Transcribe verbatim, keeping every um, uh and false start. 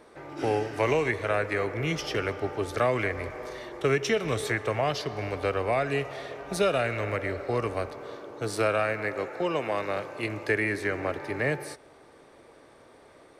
Po valovih Radia Ognjišče lepo pozdravljeni. To večerno svetomašo bomo darovali za Rajno Marijo Horvat, za Rajnega Kolomana in Terezijo Martinec,